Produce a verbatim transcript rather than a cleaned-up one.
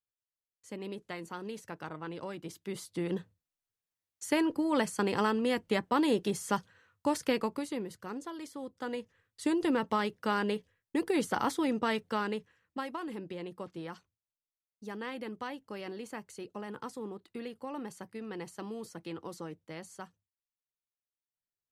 Se nimittäin saa niskakarvani oitis pystyyn. Sen kuullessani alan miettiä paniikissa, koskeeko kysymys kansallisuuttani, syntymäpaikkaani, nykyistä asuinpaikkaani vai vanhempieni kotia. Ja näiden paikkojen lisäksi olen asunut yli kolmessa kymmenessä muussakin osoitteessa.